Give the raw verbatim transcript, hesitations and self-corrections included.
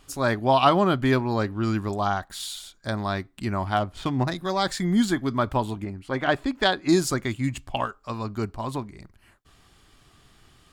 it's like, well, I want to be able to like really relax and like, you know, have some like relaxing music with my puzzle games. Like, I think that is like a huge part of a good puzzle game.